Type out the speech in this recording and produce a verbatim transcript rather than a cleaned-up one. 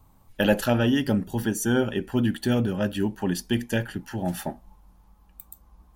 Elle a travaillé comme professeur et producteur de radio pour les spectacles pour enfants.